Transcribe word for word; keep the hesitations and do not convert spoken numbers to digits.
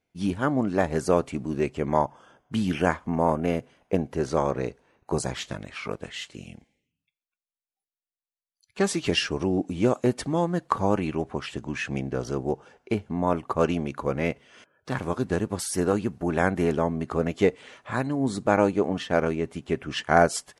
یی همون لحظاتی بوده که ما بی‌رحمانه انتظار گذشتنش رو داشتیم. کسی که شروع یا اتمام کاری رو پشت گوش میندازه و اهمال کاری میکنه، در واقع داره با صدای بلند اعلام میکنه که هنوز برای اون شرایطی که توش هست